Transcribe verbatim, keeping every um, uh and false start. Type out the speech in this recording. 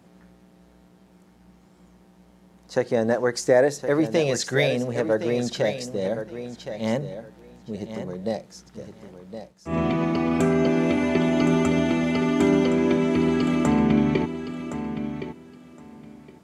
Checking on network status. Checking Everything network is green. Status. We have Everything our green checks green. there. Green checks and there. we hit and the word next. Okay. Hit the word next.